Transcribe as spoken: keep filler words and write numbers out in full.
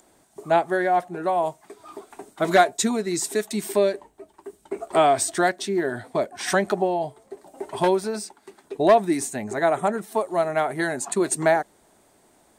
Not very often at all. I've got two of these fifty foot uh, stretchy or what, shrinkable hoses. Love these things. I got a hundred foot running out here and it's to its max.